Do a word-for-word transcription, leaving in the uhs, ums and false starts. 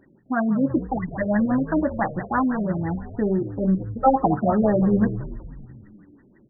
วัยยี่สิบแปดแต่วันนี้ไม่ต้องไปแตะไปต้องเลยนะคือเป็นโลกของเขาเลยดีไม่